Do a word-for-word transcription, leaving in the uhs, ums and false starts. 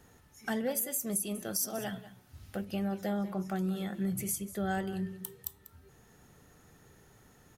A veces me siento sola, porque no tengo compañía, necesito a alguien.